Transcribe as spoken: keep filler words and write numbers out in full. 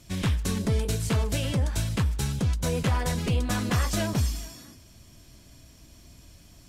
Baby, it's so real. Well, you gotta be my macho.